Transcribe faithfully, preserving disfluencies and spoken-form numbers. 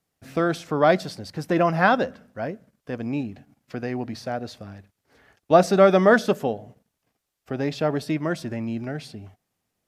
thirst for righteousness, because they don't have it, right? They have a need, for they will be satisfied. Blessed are the merciful, for they shall receive mercy. They need mercy.